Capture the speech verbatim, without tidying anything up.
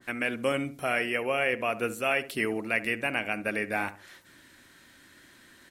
ملبورن په یوه عبادتځای کې اورلګیدنه غندلې ده.